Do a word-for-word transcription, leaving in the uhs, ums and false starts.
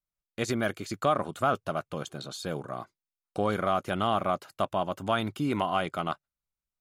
Esimerkiksi karhut välttävät toistensa seuraa. Koiraat ja naaraat tapaavat vain kiima-aikana,